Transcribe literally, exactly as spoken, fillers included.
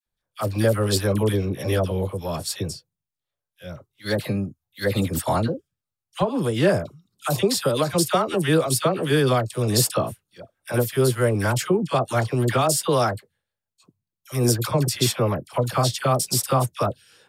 I've never resembled him in any other walk of life since. Yeah. You reckon you reckon you can find it? Probably, yeah. I think so. Like, I'm starting to really, I'm starting to really like doing this stuff. Yeah. And it feels very natural. But, like, in regards to, like, I mean, there's a competition on, like, podcast charts and stuff, but